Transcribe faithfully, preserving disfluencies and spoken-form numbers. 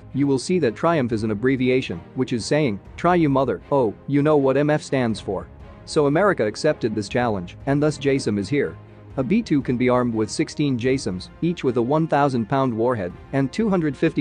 you will see that Triumph is an abbreviation, which is saying, try you mother, oh, you know what M F stands for. So America accepted this challenge, and thus J SAM is here. A B two can be armed with sixteen J SAMs, each with a one thousand pound warhead and two hundred fifty